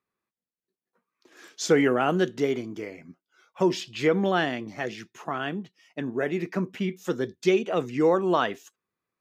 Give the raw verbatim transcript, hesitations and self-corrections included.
So you're on the dating game. Host Jim Lang has you primed and ready to compete for the date of your life.